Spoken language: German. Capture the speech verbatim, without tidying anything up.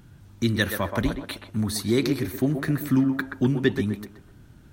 In der Fabrik muss jeglicher Funkenflug unbedingt